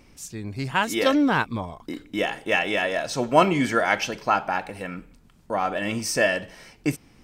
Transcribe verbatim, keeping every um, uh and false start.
He has yeah. done that, Mark. Yeah, yeah, yeah, yeah. So one user actually clapped back at him, Rob, and he said, "It's